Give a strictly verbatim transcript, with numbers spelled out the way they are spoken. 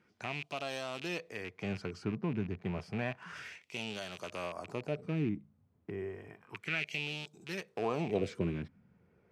カンパラヤで、えー、検索すると出てきますね。県外の方は温かい、えー、沖縄県民で応援よろしくお願いします。